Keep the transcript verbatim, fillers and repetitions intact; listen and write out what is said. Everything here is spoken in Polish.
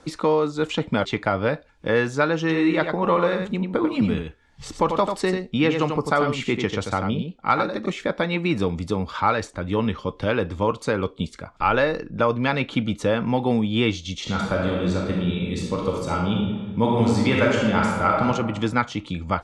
Zjawisko ze wszechmiar ciekawe. Zależy, jaką rolę w nim pełnimy. Sportowcy jeżdżą po całym świecie czasami, ale tego świata nie widzą. Widzą hale, stadiony, hotele, dworce, lotniska. Ale dla odmiany kibice mogą jeździć na stadiony za tymi sportowcami, mogą zwiedzać miasta. To może być wyznacznik ich wakacji.